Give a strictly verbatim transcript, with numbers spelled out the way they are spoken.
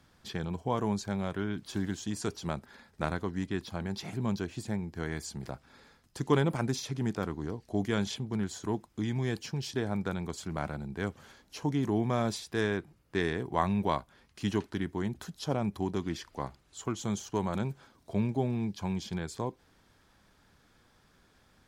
당시에는 호화로운 생활을 즐길 수 있었지만 나라가 위기에 처하면 제일 먼저 희생되어야 했습니다. 특권에는 반드시 책임이 따르고요. 고귀한 신분일수록 의무에 충실해야 한다는 것을 말하는데요. 초기 로마 시대 때의 왕과 귀족들이 보인 투철한 도덕의식과 솔선수범하는 공공정신에서